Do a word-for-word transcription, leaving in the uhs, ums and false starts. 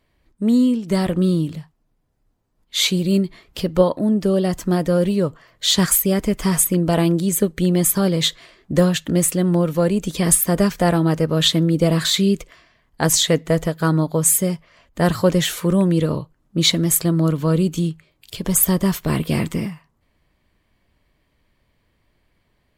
میل در میل. شیرین که با اون دولت مداری و شخصیت تحسین برانگیز و بیمثالش داشت مثل مرواریدی که از صدف در آمده باشه میدرخشید، از شدت غم و غصه در خودش فرو میره و میشه مثل مرواریدی که به صدف برگرده.